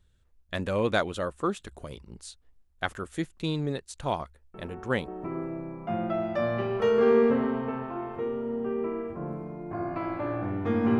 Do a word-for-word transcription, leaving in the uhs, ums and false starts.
And though that was our first acquaintance, after fifteen minutes' talk and a drink,